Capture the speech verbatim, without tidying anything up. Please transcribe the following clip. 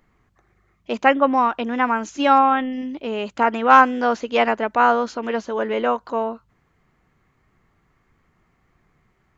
Están como en una mansión, eh, está nevando, se quedan atrapados, Homero se vuelve loco.